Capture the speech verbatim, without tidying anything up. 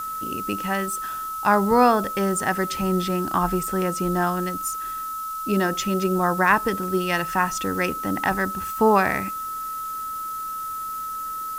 because our world is ever changing, obviously, as you know, and it's, you know, changing more rapidly at a faster rate than ever before.